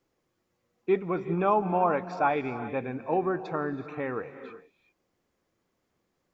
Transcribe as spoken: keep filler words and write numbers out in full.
It was no more exciting than an overturned carriage.